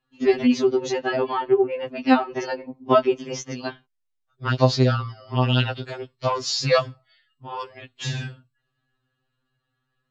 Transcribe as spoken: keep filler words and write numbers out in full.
yhden riisuutumisen tai omaan duuniin, että mikä on teillä niin bucket listillä? Mä tosiaan mä oon aina tykännyt tanssia. Mä oon nyt